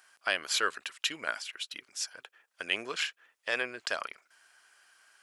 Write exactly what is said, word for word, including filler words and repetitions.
I am a servant of two masters, Stephen said, an English and an Italian.